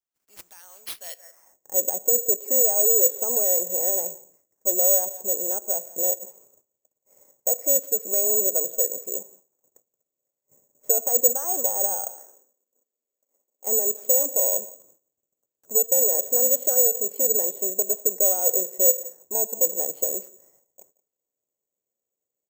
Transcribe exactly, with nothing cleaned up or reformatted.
these bounds that I, I think the true value is somewhere in here, and I the lower estimate and upper estimate. That creates this range of uncertainty. So if I divide that up and then sample within this, and I'm just showing this in two dimensions, but this would go out into multiple dimensions.